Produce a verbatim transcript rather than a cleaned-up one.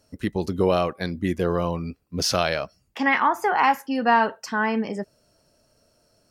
people to go out and be their own messiah. Can I also ask you about time is a